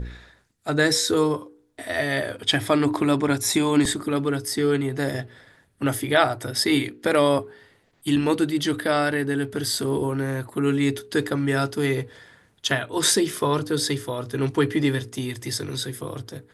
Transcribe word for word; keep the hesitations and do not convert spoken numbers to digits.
Adesso, ehm, ceh fanno collaborazioni su collaborazioni ed è una figata, sì, però il modo di giocare delle persone, quello lì, tutto è cambiato e ceh o sei forte o sei forte, non puoi più divertirti se non sei forte.